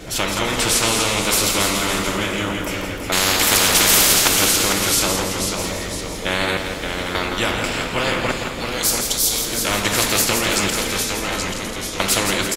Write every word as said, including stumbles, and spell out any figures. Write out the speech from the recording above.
So I'm going to sell them, this is why I'm doing the radio, uh, because I think I'm just going to sell them for selling. And, and yeah, what I, what I, what I want to say is, um, because the story isn't, the story isn't, I'm sorry, it's